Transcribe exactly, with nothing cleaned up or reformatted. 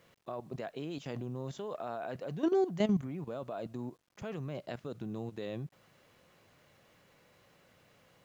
uh their age, I don't know. So uh, I I don't know them really well, but I do try to make an effort to know them.